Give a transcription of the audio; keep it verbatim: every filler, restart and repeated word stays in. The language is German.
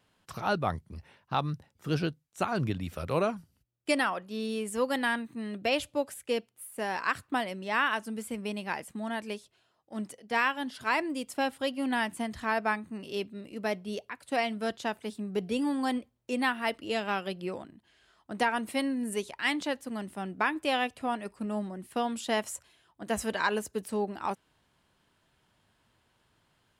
Zentralbanken haben frische Zahlen geliefert, oder? Genau, die sogenannten Beige Books gibt es äh, achtmal im Jahr, also ein bisschen weniger als monatlich. Und darin schreiben die zwölf regionalen Zentralbanken eben über die aktuellen wirtschaftlichen Bedingungen innerhalb ihrer Region. Und daran finden sich Einschätzungen von Bankdirektoren, Ökonomen und Firmenchefs. Und das wird alles bezogen aus